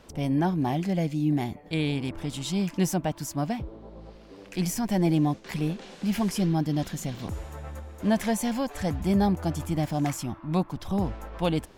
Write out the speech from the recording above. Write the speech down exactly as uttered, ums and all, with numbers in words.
aspect normal de la vie humaine. Et les préjugés ne sont pas tous mauvais. Ils sont un élément clé du fonctionnement de notre cerveau. Notre cerveau traite d'énormes quantités d'informations, beaucoup trop, pour les